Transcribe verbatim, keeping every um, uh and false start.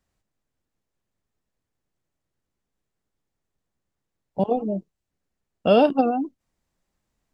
Olha. Aham.